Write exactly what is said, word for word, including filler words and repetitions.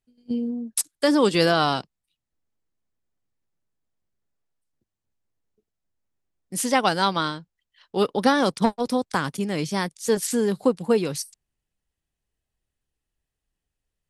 嗯，但是我觉得你私家管道吗？我我刚刚有偷偷打听了一下，这次会不会有